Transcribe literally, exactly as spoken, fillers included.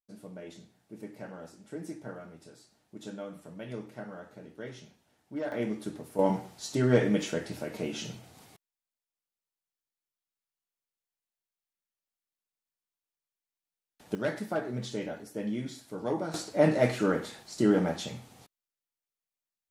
information with the camera's intrinsic parameters, which are known from manual camera calibration, we are able to perform stereo image rectification. The rectified image data is then used for robust and accurate stereo matching.